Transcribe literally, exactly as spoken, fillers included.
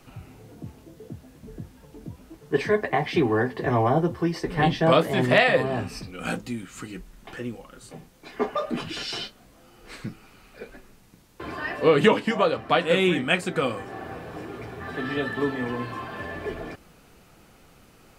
The trip actually worked and allowed the police to catch up and make the last. No, that dude freaking Pennywise. Oh, yo, you about to bite the Hey, freak. Mexico. You just blew me away.